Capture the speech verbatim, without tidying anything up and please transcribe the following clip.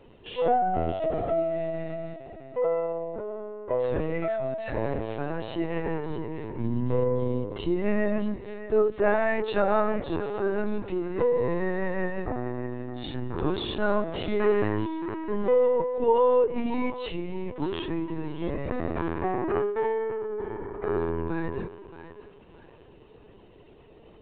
最后才发现，一年一天都在唱着分别，剩多少天能够过一起不睡的夜？